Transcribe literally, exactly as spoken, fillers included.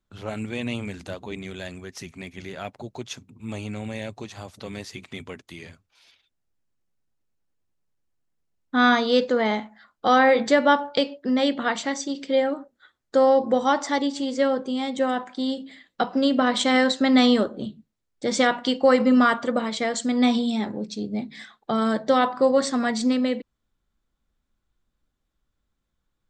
Runway नहीं मिलता कोई न्यू लैंग्वेज सीखने के लिए, आपको कुछ महीनों में या कुछ हफ्तों में सीखनी पड़ती है। हाँ, ये तो है। और जब आप एक नई भाषा सीख रहे हो तो बहुत सारी चीजें होती हैं जो आपकी अपनी भाषा है उसमें नहीं होती। जैसे आपकी कोई भी मातृभाषा है उसमें नहीं है वो चीजें। अ, तो आपको वो समझने में भी